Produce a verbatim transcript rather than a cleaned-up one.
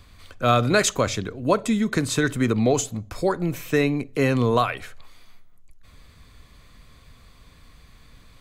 Uh, the next question, what do you consider to be the most important thing in life?